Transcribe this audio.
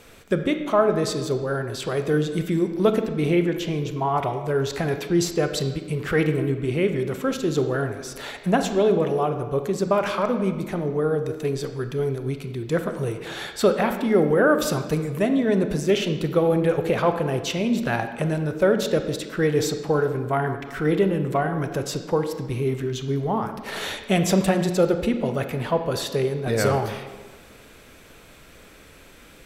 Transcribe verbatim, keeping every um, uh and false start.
The big part of this is awareness, right? There's, if you look at the behavior change model, there's kind of three steps in, in creating a new behavior. The first is awareness. And that's really what a lot of the book is about. How do we become aware of the things that we're doing that we can do differently? So after you're aware of something, then you're in the position to go into, okay, how can I change that? And then the third step is to create a supportive environment, create an environment that supports the behaviors we want. And sometimes it's other people that can help us stay in that yeah. zone.